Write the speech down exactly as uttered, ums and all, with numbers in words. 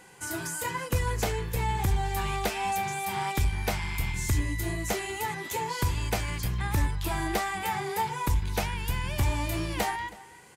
속삭여줄게 시들지 않게